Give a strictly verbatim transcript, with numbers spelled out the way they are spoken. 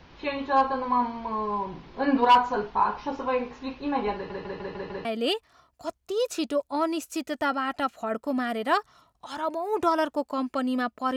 Și eu niciodată nu m-am uh, îndurat să-l fac și o să vă explic imediat de, de, de, de, de, de. कति छिटो अनिश्चितताबाट फड्को मारेर अरबौं डलरको कम्पनीमा